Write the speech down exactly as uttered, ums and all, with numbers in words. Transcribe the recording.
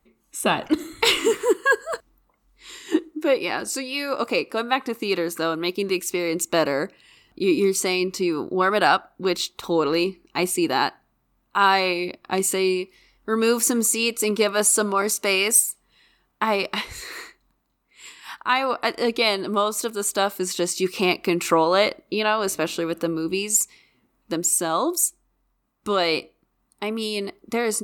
set. But yeah, so you, okay, going back to theaters though and making the experience better, you, you're saying to warm it up, which totally, I see that. I I say remove some seats and give us some more space. I, I, again, most of the stuff is just you can't control it, you know, especially with the movies themselves. But, I mean, there's